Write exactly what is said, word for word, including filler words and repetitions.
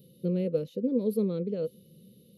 anlamaya başladım ama o zaman bile